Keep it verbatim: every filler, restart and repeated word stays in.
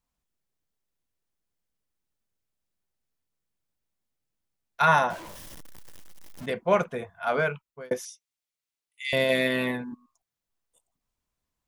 Ah, deporte. A ver, pues. En,